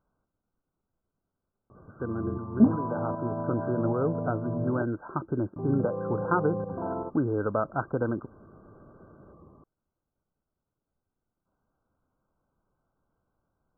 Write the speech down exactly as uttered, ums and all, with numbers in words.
Finland is really the happiest country in the world. As the U N's happiness index would have it, we hear about academic